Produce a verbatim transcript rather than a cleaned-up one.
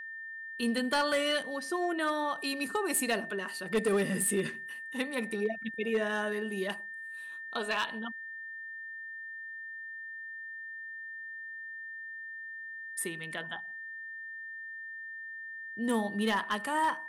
Intentar leer es uno, y mi hobby es ir a la playa, ¿qué te voy a decir? Es mi actividad preferida del día. O sea, no. Sí, me encanta. No, mira, acá